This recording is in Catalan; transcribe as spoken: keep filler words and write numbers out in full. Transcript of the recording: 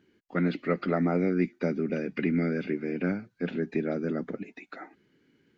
Quan es proclamà la dictadura de Primo de Rivera es retirà de la política.